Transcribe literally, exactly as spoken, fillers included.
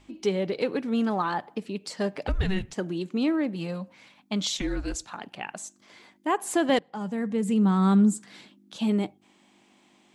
did, it would mean a lot if you took a minute to leave me a review and share this podcast. That's so that other busy moms can